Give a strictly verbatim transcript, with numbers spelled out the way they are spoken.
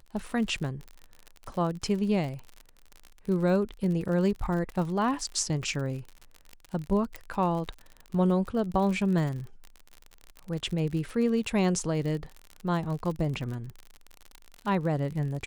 a Frenchman, Claude Tillier, who wrote in the early part of last century a book called Mon Oncle Benjamin, which may be freely translated My Uncle Benjamin. I read it in the